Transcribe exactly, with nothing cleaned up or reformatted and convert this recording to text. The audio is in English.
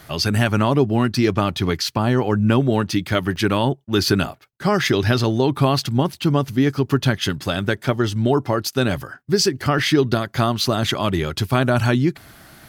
and have an auto warranty about to expire or no warranty coverage at all? Listen up. CarShield has a low-cost month-to-month vehicle protection plan that covers more parts than ever. Visit carshield dot com slash audio to find out how you